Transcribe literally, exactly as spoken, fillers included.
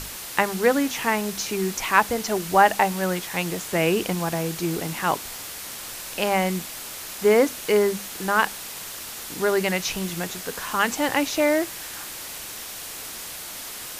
I'm really trying to tap into what I'm really trying to say and what I do and help. And this is not really going to change much of the content I share,